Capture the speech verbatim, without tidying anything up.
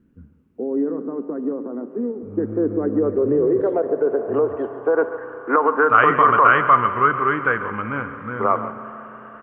Ο Ιερός Ναός του Αγίου Αθανασίου και χθες του Αγίου Αντωνίου. Είχαμε αρκετές εκδηλώσεις και στις Σέρρες λόγω της... Τα είπαμε, τα είπαμε, πρωί-πρωί τα είπαμε, ναι. ναι. Μπράβο.